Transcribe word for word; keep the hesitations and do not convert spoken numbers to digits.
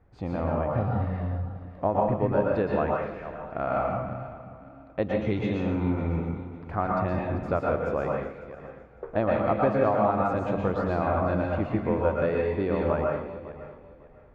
You know, like all the people that did like uh, education content and stuff that's like, anyway, a basically all non-essential personnel, and then a few people that they feel like